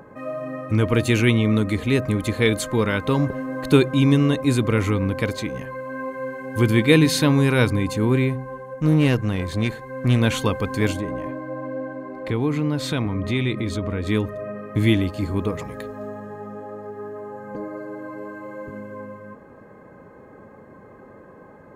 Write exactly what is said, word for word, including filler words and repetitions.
На протяжении многих лет не утихают споры о том, кто именно изображен на картине. Выдвигались самые разные теории, но ни одна из них не нашла подтверждения. Кого же на самом деле изобразил великий художник?